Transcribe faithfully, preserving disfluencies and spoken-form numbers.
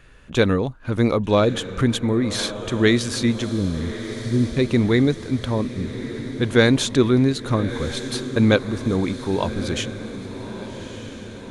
General, having obliged Prince Maurice to raise the siege of London, having taken Weymouth and Taunton, advanced still in his conquests, and met with no equal opposition.